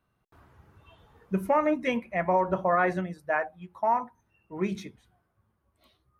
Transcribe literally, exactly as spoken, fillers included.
The funny thing about the horizon is that you can't reach it.